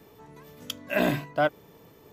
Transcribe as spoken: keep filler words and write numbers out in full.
তার